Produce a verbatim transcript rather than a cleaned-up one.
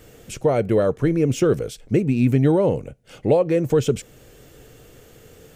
Subscribe to our premium service, maybe even your own. Log in for subscription.